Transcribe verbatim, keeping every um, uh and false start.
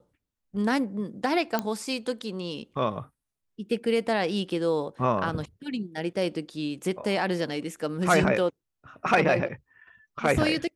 な誰か欲しい時にあいてくれたらいいけど、ああの一人になりたい時絶対あるじゃないですか、無はいはい。人島はいはいは多分。い。はいはい。そういう時